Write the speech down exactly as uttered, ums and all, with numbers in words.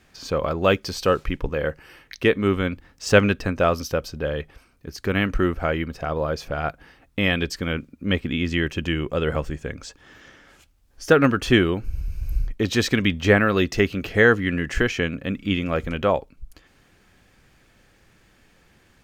So I like to start people there. Get moving, seven to ten thousand steps a day. It's going to improve how you metabolize fat, and it's going to make it easier to do other healthy things. Step number two is just going to be generally taking care of your nutrition and eating like an adult.